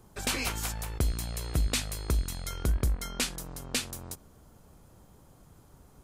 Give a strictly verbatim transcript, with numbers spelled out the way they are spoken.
Beats.